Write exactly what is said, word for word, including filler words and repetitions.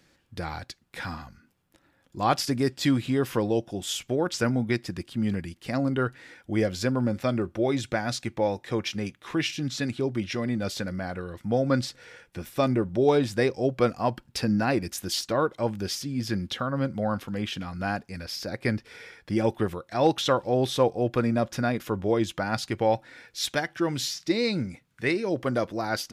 dot com. Lots to get to here for local sports. Then we'll get to the community calendar. We have Zimmerman Thunder boys basketball coach Nate Christensen. He'll be joining us in a matter of moments. The Thunder boys, they open up tonight. It's the start of the season tournament. More information on that in a second. The Elk River Elks are also opening up tonight for boys basketball. Spectrum Sting, they opened up last